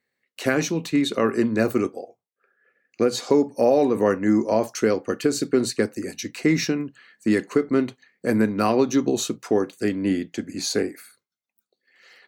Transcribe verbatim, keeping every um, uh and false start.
Casualties are inevitable. Let's hope all of our new off-trail participants get the education, the equipment, and the knowledgeable support they need to be safe.